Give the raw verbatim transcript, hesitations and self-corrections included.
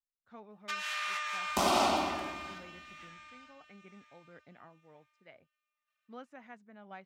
co-host discuss related to being single and getting older in our world today. Melissa has been a licensed